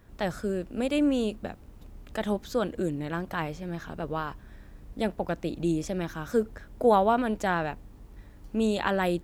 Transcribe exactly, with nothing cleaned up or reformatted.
แต่คือไม่ได้มีแบบกระทบส่วนอื่นในร่างกายใช่ไหมคะแบบว่ายังปกติดีใช่ไหมคะคือกลัวว่ามันจะแบบมีอะไร